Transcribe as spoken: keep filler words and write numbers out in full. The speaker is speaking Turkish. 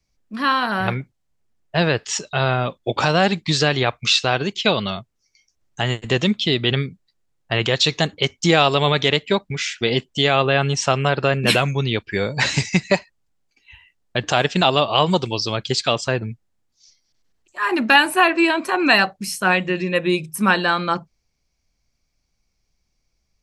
Ha. Yani, evet, e, o kadar güzel yapmışlardı ki onu. Hani dedim ki benim hani gerçekten et diye ağlamama gerek yokmuş ve et diye ağlayan insanlar da neden bunu yapıyor? Hani tarifini ala- almadım o zaman. Keşke alsaydım. Yani benzer bir yöntemle yapmışlardır yine büyük ihtimalle anlat.